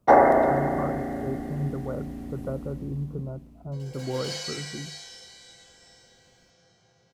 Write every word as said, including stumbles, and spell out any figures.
By scraping the web, the data, the internet, and the voice version.